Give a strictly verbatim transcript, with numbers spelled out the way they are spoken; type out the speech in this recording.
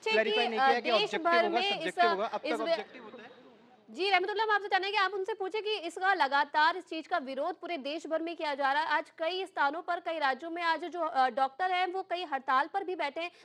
Clarify नहीं किया कि ऑब्जेक्टिव होगा सब्जेक्टिव होगा, अब तक ऑब्जेक्टिव होता है। जी रहमतुल्लाह, हम आपसे चाहते हैं कि आप उनसे पूछे कि इसका लगातार इस चीज का विरोध पूरे देश भर में किया जा रहा है। आज कई स्थानों पर, कई राज्यों में आज जो डॉक्टर हैं वो कई हड़ताल पर भी बैठे हैं।